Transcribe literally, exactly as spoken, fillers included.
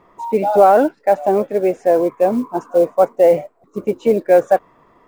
spiritual ca să nu trebuie să uităm. Asta e foarte dificil, că s-a